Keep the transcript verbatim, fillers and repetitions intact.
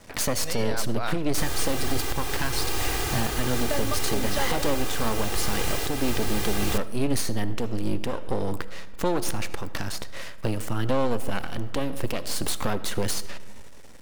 access to some of the previous episodes of this podcast uh, and other things too, then head over to our website at www.unisonnw.org forward slash podcast, where you'll find all of that. And don't forget to subscribe to us